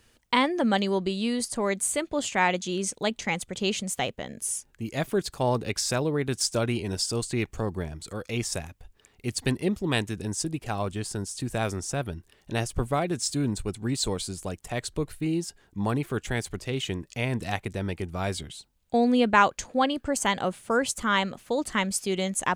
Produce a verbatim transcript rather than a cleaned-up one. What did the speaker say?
And the money will be used towards simple strategies like transportation stipends. The effort's called Accelerated Study in Associate Programs, or A S A P. It's been implemented in city colleges since two thousand seven and has provided students with resources like textbook fees, money for transportation, and academic advisors. Only about twenty percent of first-time, full-time students at